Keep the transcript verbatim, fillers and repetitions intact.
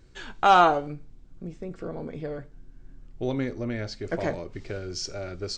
Um, let me think for a moment here. Well, let me let me ask you a follow-up, okay. because uh, this